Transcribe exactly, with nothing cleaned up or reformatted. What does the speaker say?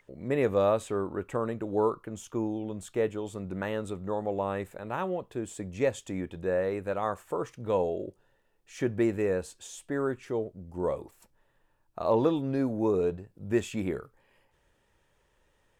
Many of us are returning to work and school and schedules and demands of normal life, and I want to suggest to you today that our first goal should be this: spiritual growth. A little new wood this year.